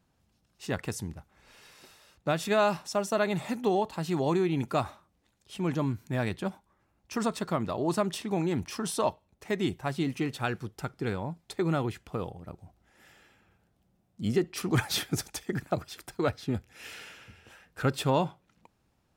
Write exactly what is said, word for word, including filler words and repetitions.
시작했습니다. 날씨가 쌀쌀하긴 해도 다시 월요일이니까 힘을 좀 내야겠죠? 출석 체크합니다. 오삼칠공님 출석 테디 다시 일주일 잘 부탁드려요. 퇴근하고 싶어요 라고. 이제 출근하시면서 퇴근하고 싶다고 하시면 그렇죠.